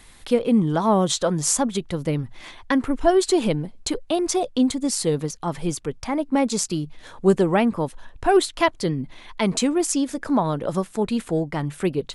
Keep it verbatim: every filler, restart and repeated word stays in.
enlarged on the subject of them, and proposed to him to enter into the service of His Britannic Majesty with the rank of Post Captain and to receive the command of a forty-four gun frigate.